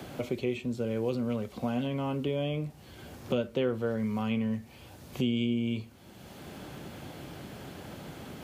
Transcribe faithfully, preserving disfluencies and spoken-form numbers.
Modifications that I wasn't really planning on doing, but they were very minor. The